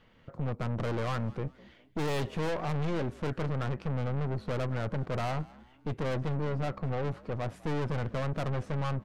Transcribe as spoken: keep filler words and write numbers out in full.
como tan relevante. Y de hecho a mí él fue el personaje que menos me gustó de la primera temporada, y todo el tiempo, o sea, como uff, qué fastidio tener que aguantarme este man